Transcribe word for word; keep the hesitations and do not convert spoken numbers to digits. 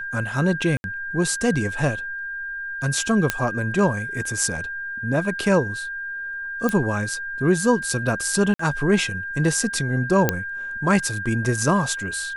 and Hannah Jane was steady of head, and strong of heart and joy, it is said, never kills. Otherwise, the results of that sudden apparition in the sitting-room doorway might have been disastrous.